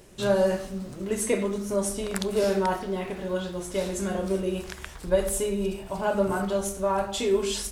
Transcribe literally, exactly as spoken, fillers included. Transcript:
že v blízkej budúcnosti budeme mať nejaké príležitosti, aby sme robili veci ohľadom manželstva, či už s